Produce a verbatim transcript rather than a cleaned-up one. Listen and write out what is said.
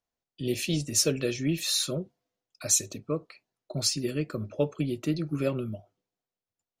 Les fils des soldats juifs sont, à cette époque, considérés comme propriété du gouvernement.